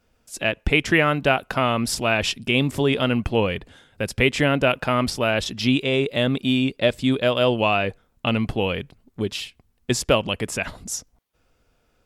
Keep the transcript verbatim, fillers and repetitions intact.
It's at patreon.com slash gamefully unemployed. That's patreon.com slash G-A-M-E-F-U-L-L-Y unemployed, which is spelled like it sounds.